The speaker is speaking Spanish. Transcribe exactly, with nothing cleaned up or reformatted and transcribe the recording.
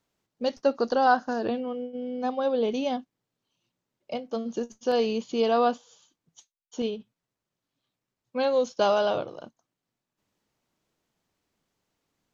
me tocó trabajar en una mueblería. Entonces ahí sí era bas- sí, me gustaba la verdad.